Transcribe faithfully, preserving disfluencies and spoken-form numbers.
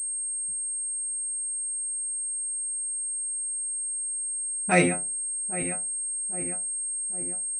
はいや、はいや、はいや、はいや。